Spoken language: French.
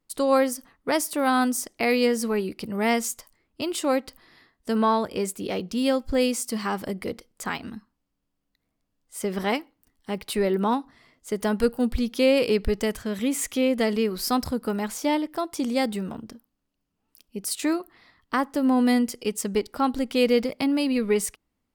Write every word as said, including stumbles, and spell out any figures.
stores, restaurants, areas where you can rest. In short, the mall is the ideal place to have a good time. C'est vrai, actuellement, c'est un peu compliqué et peut-être risqué d'aller au centre commercial quand il y a du monde. It's true, at the moment it's a bit complicated and maybe risky